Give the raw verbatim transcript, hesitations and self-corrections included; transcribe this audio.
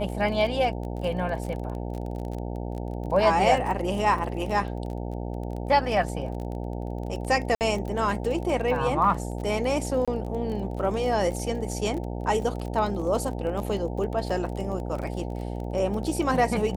Me extrañaría que no la sepa. Voy a, a ver, arriesga, arriesga. Charly García. Exactamente, no, estuviste re Vamos. bien. Tenés un, un promedio de cien de cien. Hay dos que estaban dudosas, pero no fue tu culpa, ya las tengo que corregir. Eh, muchísimas gracias, Víctor.